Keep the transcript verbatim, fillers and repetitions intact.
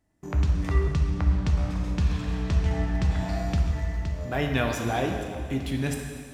Miner's Light est une